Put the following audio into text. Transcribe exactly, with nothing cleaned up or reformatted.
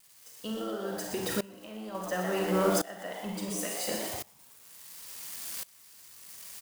inroads between any of the railroads at the intersection.